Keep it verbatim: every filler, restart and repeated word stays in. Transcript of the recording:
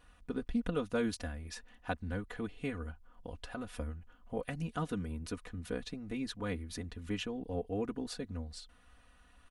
But the people of those days had no coherer or telephone or any other means of converting these waves into visual or audible signals.